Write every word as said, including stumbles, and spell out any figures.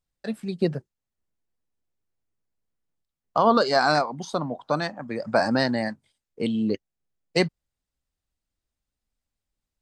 عارف ليه كده؟ اه والله يعني انا بص، انا مقتنع ب- بامانه يعني. اللي